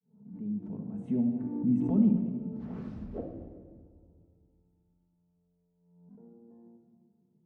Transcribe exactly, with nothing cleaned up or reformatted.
de información disponible.